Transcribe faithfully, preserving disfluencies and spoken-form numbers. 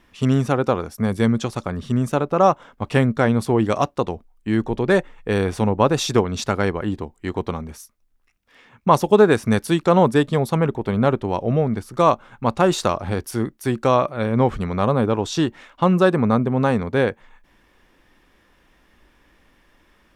否認されたらですね、税務調査官に否認されたら、まあ、見解の相違があったということで、えー、その場で指導に従えばいいということなんです。まあそこでですね、追加の税金を納めることになるとは思うんですが、まあ大した、えー、追加、えー、納付にもならないだろうし、犯罪でも何でもないので、